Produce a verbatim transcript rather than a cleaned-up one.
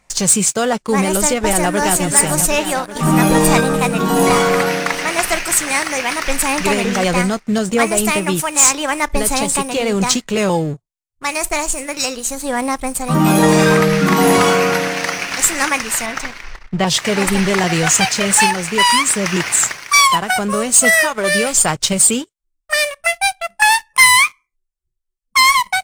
Chasisto la cume los lleve a la brigada. Algo serio y van a pensar en Canelita. Van a estar cocinando y van a pensar en Canelita. Nos dio van a estar en un funeral y van a pensar en Canelita. Quiere un chicle o... Van a estar haciendo el delicioso y van a pensar en Canelita. Es una maldición, Chef. Dash querubín de la diosa Chessy nos dio quince bits. ¿Para cuando ese cover diosa Chessy?